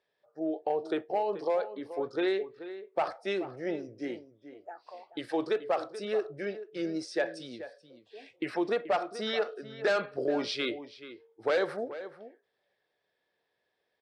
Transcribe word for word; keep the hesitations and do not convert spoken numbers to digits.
Pour entreprendre, il faudrait partir d'une idée. Il faudrait partir d'une initiative. Il faudrait partir d'un projet. Voyez-vous?